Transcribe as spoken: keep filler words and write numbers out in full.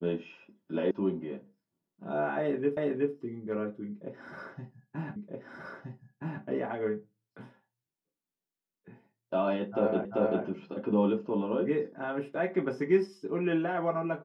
ماشي، لعيبة وينج يعني. آه، اي ليفت، اي ليفت وينج، رايت وينج، اي اي حاجه وينج. اه يعني انت انت انت آه، مش متأكد هو ليفت ولا رايت؟ جي... انا مش متاكد، بس جيس قول لي اللاعب وانا اقول لك